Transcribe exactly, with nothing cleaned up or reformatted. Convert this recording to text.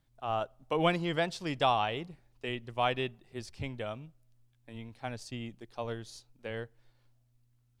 Uh, but when he eventually died, they divided his kingdom, and you can kind of see the colors there.